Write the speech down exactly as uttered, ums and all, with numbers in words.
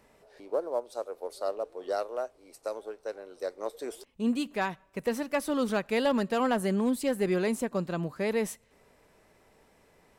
Y bueno, vamos a reforzarla, apoyarla y estamos ahorita en el diagnóstico. Indica que tras el caso Luz Raquel aumentaron las denuncias de violencia contra mujeres.